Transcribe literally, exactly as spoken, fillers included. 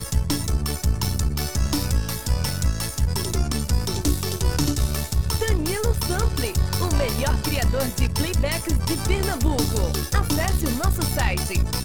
Danilo Sample, o melhor criador de playbacks de Pernambuco. Acesse o nosso site